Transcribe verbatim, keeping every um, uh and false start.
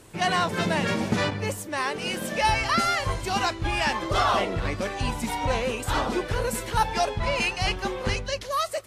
An alphabet. This man is gay and European. And neither is his place. You gotta stop your being a completely closet